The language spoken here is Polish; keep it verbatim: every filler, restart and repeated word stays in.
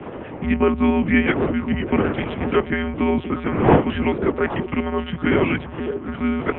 I nie bardzo wie, jak sobie z nimi poradzić i trafiają do specjalnego ośrodka, taki, który ma nam się kojarzyć z